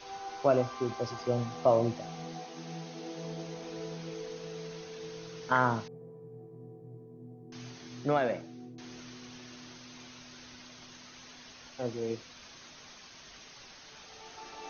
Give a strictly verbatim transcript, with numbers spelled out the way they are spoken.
¿Cuál es tu posición favorita? Ah. nueve. Ok.